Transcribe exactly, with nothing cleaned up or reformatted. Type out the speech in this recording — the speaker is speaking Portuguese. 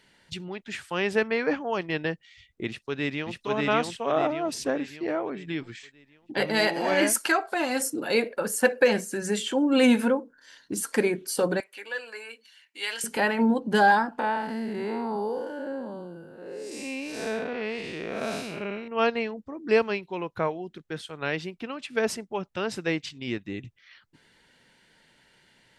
de muitos fãs é meio errônea, né? Eles poderiam Eles tornar poderiam, só poderiam, a série poderiam, fiel aos livros. É, é, é isso que eu penso. Você pensa, existe um livro escrito sobre aquilo ali e eles querem mudar. Não há nenhum problema em colocar outro personagem que não tivesse importância da etnia dele.